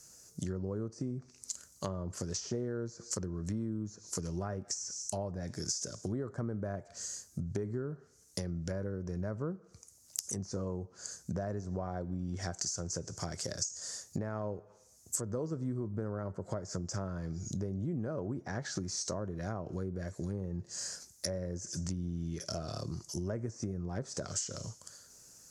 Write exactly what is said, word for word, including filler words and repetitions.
your loyalty, um, for the shares, for the reviews, for the likes, all that good stuff. But we are coming back bigger and better than ever. And so that is why we have to sunset the podcast. Now, for those of you who have been around for quite some time, then you know we actually started out way back when as the um, Legacy and Lifestyle Show.